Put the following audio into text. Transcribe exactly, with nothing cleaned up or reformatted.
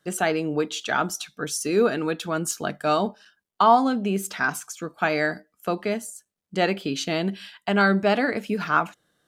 deciding which jobs to pursue and which ones to let go, all of these tasks require focus, dedication, and are better if you have